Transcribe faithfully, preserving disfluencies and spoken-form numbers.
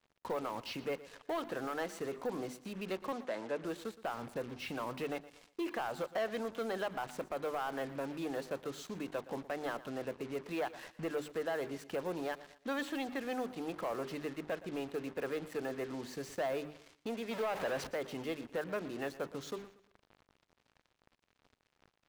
conocive. Oltre a non essere commestibile, contenga due sostanze allucinogene. Il caso è avvenuto nella Bassa Padovana. Il bambino è stato subito accompagnato nella pediatria dell'ospedale di Schiavonia, dove sono intervenuti i micologi del Dipartimento di Prevenzione dell'U S sei. Individuata la specie ingerita, il bambino è stato sottoposto